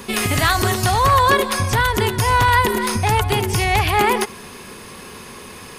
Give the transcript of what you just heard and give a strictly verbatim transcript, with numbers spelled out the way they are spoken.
राम तोर चांद का ए चेहरा